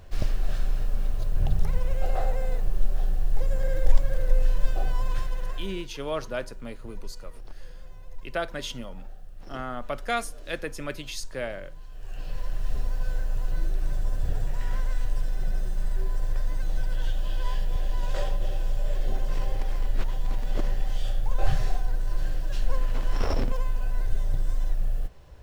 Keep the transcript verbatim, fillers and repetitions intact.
И чего ждать от моих выпусков. Итак, начнем. Подкаст — это тематическая...